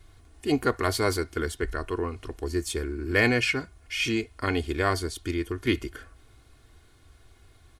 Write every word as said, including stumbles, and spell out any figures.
fiindcă plasează telespectatorul într-o poziție leneșă și anihilează spiritul critic.